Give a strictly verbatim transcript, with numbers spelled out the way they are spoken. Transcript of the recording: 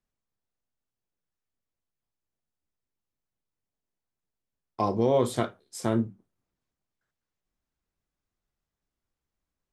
Abo sen, sen